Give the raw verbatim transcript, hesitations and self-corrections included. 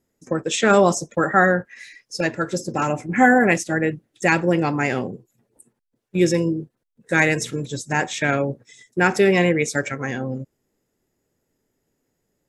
support the show, I'll support her. So I purchased a bottle from her and I started dabbling on my own, using guidance from just that show, not doing any research on my own.